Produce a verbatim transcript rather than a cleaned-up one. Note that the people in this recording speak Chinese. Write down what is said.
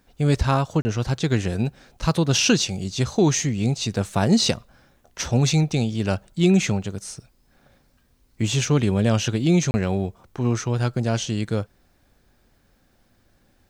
因为他或者说他这个人他做的事情以及后续引起的反响，重新定义了英雄这个词。与其说李文亮是个英雄人物，不如说他更加是一个